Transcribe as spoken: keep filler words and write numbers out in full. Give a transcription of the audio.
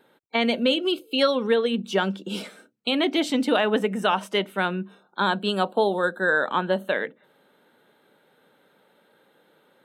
and it made me feel really junky. In addition to, I was exhausted from uh, being a poll worker on the third.